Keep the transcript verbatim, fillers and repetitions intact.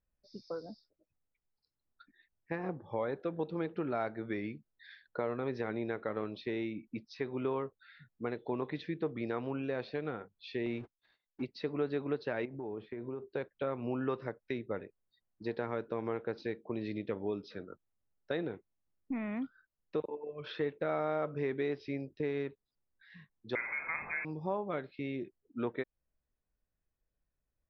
কি করবে? হ্যাঁ, ভয় তো প্রথমে একটু লাগবেই। কারণ আমি জানি না, কারণ সেই ইচ্ছেগুলোর মানে কোনো কিছুই তো বিনামূল্যে আসে না। সেই ইচ্ছেগুলো যেগুলো চাইবো সেগুলোর তো একটা মূল্য থাকতেই পারে, যেটা হয়তো আমার কাছে এক্ষুনি জিনিসটা বলছে না, তাই না? হুম। তো সেটা ভেবে চিন্তে যত সম্ভব আর কি লোকে